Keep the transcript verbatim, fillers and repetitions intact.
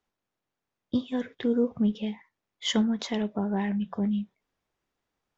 این یارو دروغ میگه، شما چرا باور میکنین؟